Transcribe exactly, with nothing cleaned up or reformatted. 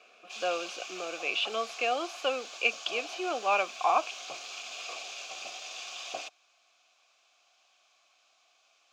those motivational skills, so it gives you a lot of options.